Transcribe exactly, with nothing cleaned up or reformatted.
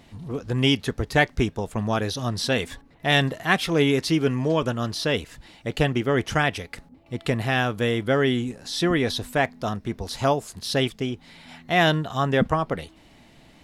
the need to protect people from what is unsafe. And actually, it's even more than unsafe. It can be very tragic. It can have a very serious effect on people's health and safety and on their property.